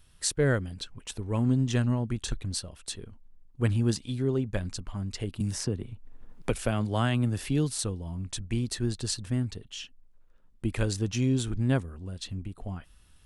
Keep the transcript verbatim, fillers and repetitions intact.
experiment which the Roman general betook himself to, when he was eagerly bent upon taking the city, but found lying in the field so long to be to his disadvantage, because the Jews would never let him be quiet.